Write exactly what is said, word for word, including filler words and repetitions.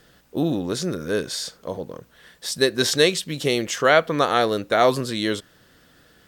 Ooh, listen to this. Oh, hold on. The snakes became trapped on the island thousands of years.